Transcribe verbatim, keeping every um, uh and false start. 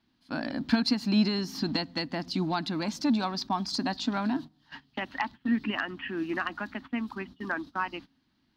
uh, protest leaders who, that, that, that you want arrested. Your response to that, Sharona? That's absolutely untrue. You know, I got that same question on Friday